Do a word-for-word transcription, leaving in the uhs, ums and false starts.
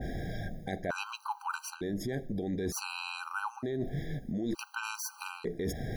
académico por excelencia, donde se reúnen múltiples eh,